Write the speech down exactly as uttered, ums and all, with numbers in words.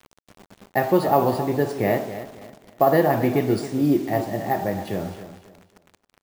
At first I was a little scared, but then I began to see it as an adventure.